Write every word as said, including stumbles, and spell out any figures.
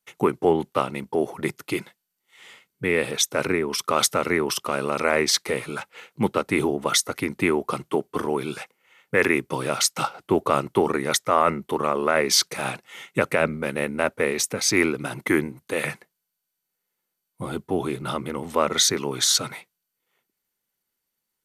kuin pultaanin puhditkin. Miehestä riuskaasta riuskailla räiskeillä, mutta tihuvastakin tiukan tupruille. Veripojasta, tukan turjasta anturan läiskään ja kämmenen näpeistä silmän kynteen. Voi puhinaa minun varsiluissani.